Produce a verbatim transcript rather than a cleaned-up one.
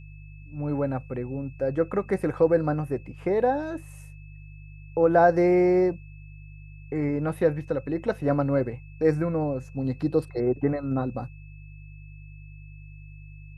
Muy buena pregunta. Yo creo que es el joven manos de tijeras o la de, eh, no sé si has visto la película, se llama Nueve. Es de unos muñequitos que tienen un alma.